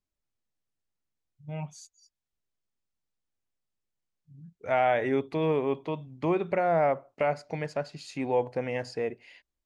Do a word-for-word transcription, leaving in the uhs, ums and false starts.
Nossa. Ah, eu tô, eu tô doido pra, pra começar a assistir logo também a série.